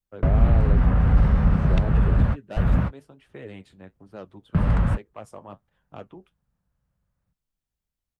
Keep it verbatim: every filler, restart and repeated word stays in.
As atividades também são diferentes, né? Com os adultos você consegue passar uma... Adulto